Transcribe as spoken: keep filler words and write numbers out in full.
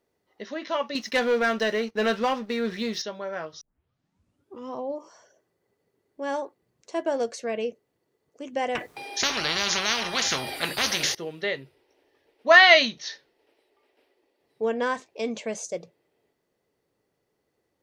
If we can't be together around Eddie, then I'd rather be with you somewhere else. Oh. Well, Turbo looks ready. We'd better... Suddenly there was a loud whistle, and Eddie stormed in. Wait! We're not interested.